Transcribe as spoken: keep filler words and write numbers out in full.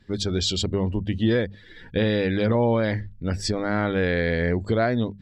invece adesso sappiamo tutti chi è, è l'eroe nazionale ucraino.